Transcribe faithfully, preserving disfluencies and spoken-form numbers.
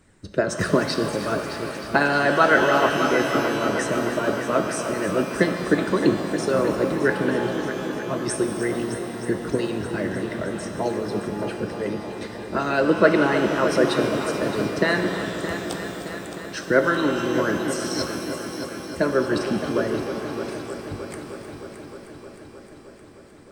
This past collection I bought. Uh, I bought it raw from eBay for like seventy-five bucks, and it looked pretty, pretty clean. So I do recommend, obviously, grading your clean higher-end cards. All those are pretty much worth grading. Uh, it looked like a nine outside check, edge of ten. Trevor Lawrence. Kind of a risky play.